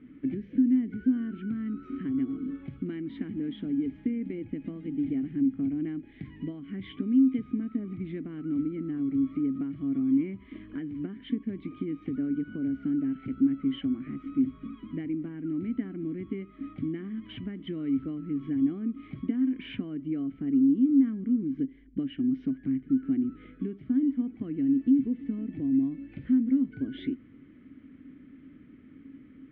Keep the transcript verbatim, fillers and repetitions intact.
دوستان عزیز و ارجمند سلام. من شهلا شایسته به اتفاق دیگر همکارانم با هشتمین قسمت از ویژه برنامه نوروزی بهارانه از بخش تاجیکی صدای خراسان در خدمت شما هستیم. در این برنامه در مورد نقش و جایگاه زنان در شادی آفرینی نوروز با شما صحبت می‌کنیم. لطفاً تا پایان این گفتار با ما همراه باشید.